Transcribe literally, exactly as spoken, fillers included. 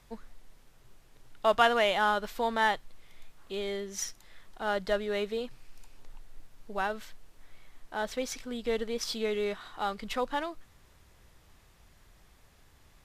Oh, by the way, uh, the format is uh, W A V, W A V. Uh, so basically you go to this, you go to um, control panel,